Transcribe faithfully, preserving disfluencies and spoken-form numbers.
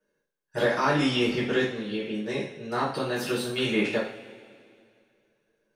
Реалії гібридної війни надто незрозумілі для